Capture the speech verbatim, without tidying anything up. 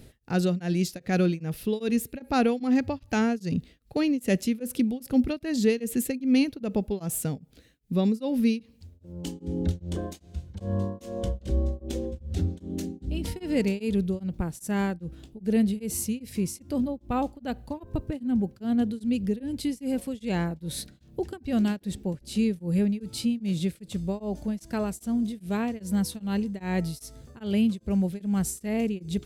A jornalista Carolina Flores preparou uma reportagem com iniciativas que buscam proteger esse segmento da população. Vamos ouvir. Em fevereiro do ano passado, o Grande Recife se tornou palco da Copa Pernambucana dos Migrantes e Refugiados. O campeonato esportivo reuniu times de futebol com escalação de várias nacionalidades, além de promover uma série de